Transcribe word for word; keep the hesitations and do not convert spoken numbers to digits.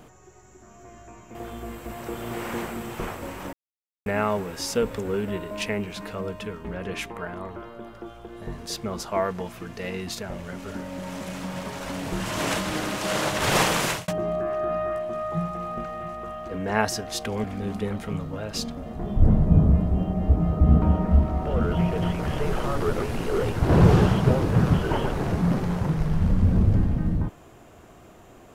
Now was so polluted it changes color to a reddish brown and smells horrible for days downriver. A massive storm moved in from the west. Orders shifting safe harbor immediately.